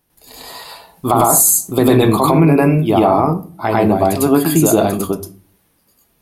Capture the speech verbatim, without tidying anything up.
Was, wenn im kommenden Jahr eine weitere Krise eintritt?